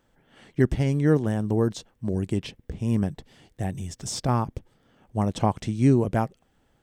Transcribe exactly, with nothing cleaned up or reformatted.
You're paying your landlord's mortgage payment. That needs to stop. I want to talk to you about